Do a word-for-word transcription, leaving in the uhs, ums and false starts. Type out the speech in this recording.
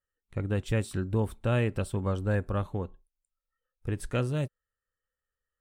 когда часть льдов тает, освобождая проход. Предсказать